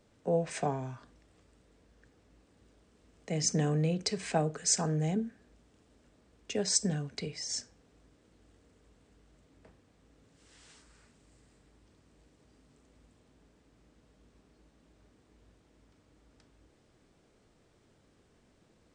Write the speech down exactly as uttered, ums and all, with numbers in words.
or far. There's no need to focus on them, just notice.